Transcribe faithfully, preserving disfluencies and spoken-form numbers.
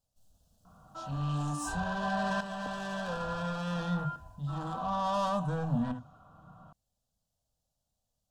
She said, you are the new